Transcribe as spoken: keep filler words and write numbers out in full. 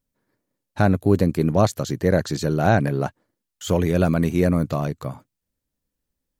Hän kuitenkin vastasi teräksisellä äänellä, se oli elämäni hienointa aikaa.